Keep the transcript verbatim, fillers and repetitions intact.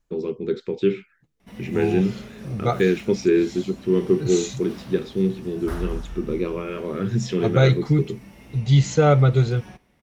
dans un contexte sportif, j'imagine. Bah, Après, je pense que c'est c'est surtout un peu pour, pour les petits garçons qui vont devenir un petit peu bagarreurs euh, si on les ah met à bah la boxe, écoute, quoi. dis ça à ma deuxième.